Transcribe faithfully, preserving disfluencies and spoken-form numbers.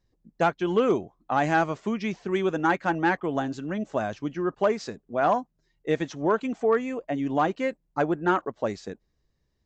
Doctor Liu, I have a Fuji three with a Nikon macro lens and ring flash. Would you replace it? Well, if it's working for you and you like it, I would not replace it.